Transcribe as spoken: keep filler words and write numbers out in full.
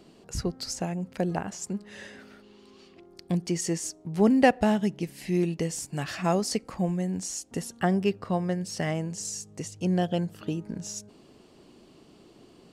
sozusagen verlassen. Und dieses wunderbare Gefühl des Nachhausekommens, des Angekommenseins, des inneren Friedens,